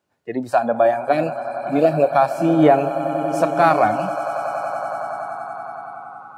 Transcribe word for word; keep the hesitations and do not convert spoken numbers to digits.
Jadi bisa Anda bayangkan, inilah lokasi yang sekarang